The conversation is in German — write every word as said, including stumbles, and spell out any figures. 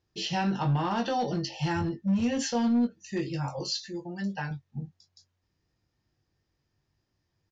Herrn Amado und Herrn Nielson für ihre Ausführungen danken.